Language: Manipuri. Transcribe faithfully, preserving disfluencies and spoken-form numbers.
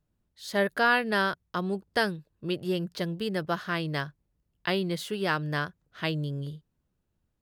ꯁꯔꯀꯥꯔꯅ ꯑꯃꯨꯛꯇꯪ ꯃꯤꯠꯌꯦꯡ ꯆꯪꯕꯤꯅꯕ ꯍꯥꯏꯅ ꯑꯩꯅꯁꯨ ꯌꯥꯝꯅ ꯍꯥꯏꯅꯤꯡꯢ꯫